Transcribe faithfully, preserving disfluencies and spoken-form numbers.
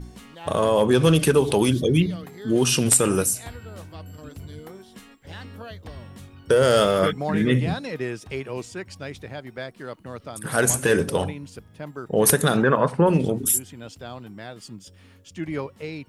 آه ابيضاني كده وطويل قوي ووشه مثلث. ده Good morning نجم again. It is eight oh six. Nice to have you back here up north on this الحارس Monday التالت اه morning, September هو ساكن fifth. عندنا Thanks اصلا for وبس. introducing us down in Madison's Studio A